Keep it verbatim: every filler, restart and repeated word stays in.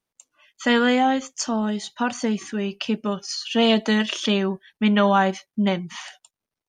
Theuluoedd, toes, porthaethwy, cibwts, rhaeadr, lliw, minoaidd, nymff.